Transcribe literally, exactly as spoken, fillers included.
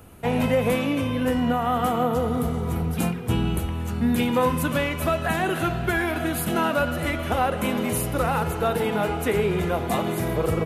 De hele nacht. Niemand weet wat er gebeurd is nadat ik haar in die straat daar in Athene had verwacht.